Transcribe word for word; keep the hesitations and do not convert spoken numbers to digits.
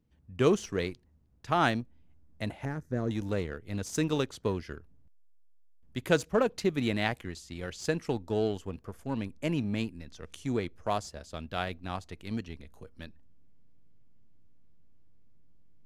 dose rate, time, and half-value layer in a single exposure. Because productivity and accuracy are central goals when performing any maintenance or Q A process on diagnostic imaging equipment,